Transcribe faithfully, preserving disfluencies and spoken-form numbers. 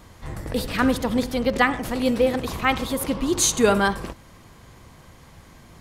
Ich kann mich doch nicht in Gedanken verlieren, während ich feindliches Gebiet stürme.